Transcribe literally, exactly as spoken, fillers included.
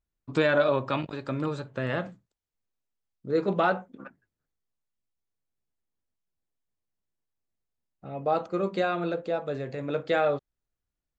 तो यार अ, कम कम में हो सकता है यार। देखो बात। हाँ, बात करो क्या मतलब क्या बजट है मतलब क्या।